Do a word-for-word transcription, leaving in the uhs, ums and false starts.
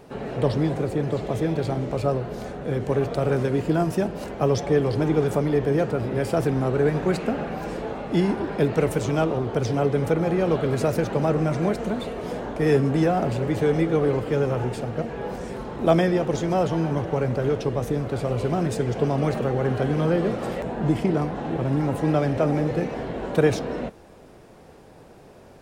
dos mil trescientos pacientes han pasado eh, por esta red de vigilancia, a los que los médicos de familia y pediatras les hacen una breve encuesta y el profesional o el personal de enfermería lo que les hace es tomar unas muestras que envía al servicio de microbiología de la Risaca. La media aproximada son unos cuarenta y ocho pacientes a la semana y se les toma muestra a cuarenta y uno de ellos. Vigilan ahora mismo fundamentalmente tres